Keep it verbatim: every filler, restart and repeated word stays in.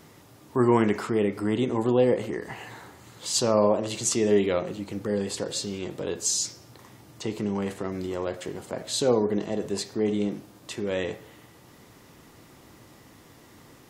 we're going to create a gradient overlay right here. So as you can see, there you go. You can barely start seeing it, but it's taken away from the electric effect. So we're going to edit this gradient to a